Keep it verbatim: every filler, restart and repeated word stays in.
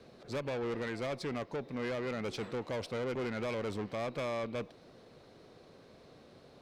zabavu i organizaciju na kopnu i ja vjerujem da će to, kao što je ove godine dalo rezultata, da